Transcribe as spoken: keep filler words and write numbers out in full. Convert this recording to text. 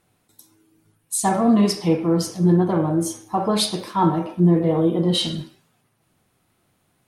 Several newspapers in the Netherlands publish the comic in their daily edition.